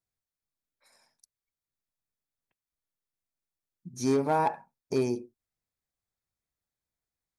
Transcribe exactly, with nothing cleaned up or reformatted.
Lleva E.